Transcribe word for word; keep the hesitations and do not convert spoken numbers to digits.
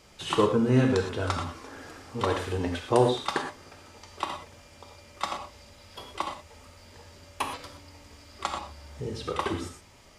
Stop in there, but um, wait for the next pulse. It's about two,